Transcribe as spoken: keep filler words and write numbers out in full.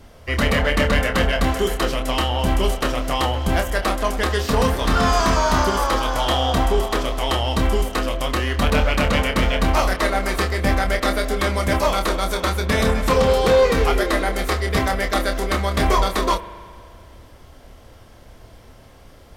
Tout ce que j'attends, tout ce que j'attends, est-ce que t'attends quelque chose? Tout ce que j'attends, tout ce que j'attends, tout ce que j'attends, dis pas de bene bene bene. Avec la musique des kamikazes, tout le monde est bon, danser, danser, danser, danser. Avec la musique des kamikazes, tout le monde est bon, danser, danser.